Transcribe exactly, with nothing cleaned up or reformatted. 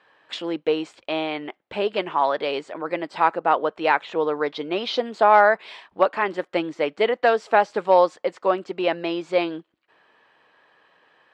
actually based in pagan holidays, and we're going to talk about what the actual originations are, what kinds of things they did at those festivals. It's going to be amazing.